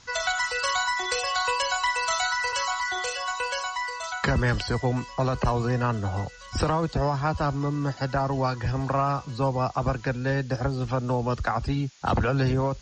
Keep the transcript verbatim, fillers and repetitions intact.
ከመይ አምስኹም አላታው ዜና ነው ሰራዊት ህወሓት ኣብ ምምሕዳር ዋግ ህምራ ዞባ ኣበርገሌ ድሕሪ ዝፈነው መጥቃዕቲ ኣብ ልዕሊ ህይወት